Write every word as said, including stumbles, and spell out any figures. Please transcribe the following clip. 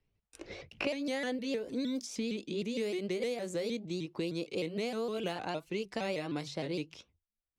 Kenya ndiyo nchi iliyoendelea zaidi kwenye eneo la Afrika ya Mashariki.